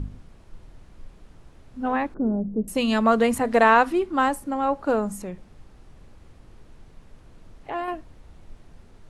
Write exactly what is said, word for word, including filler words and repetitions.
Não é câncer. Sim, é uma doença grave, mas não é o câncer. É,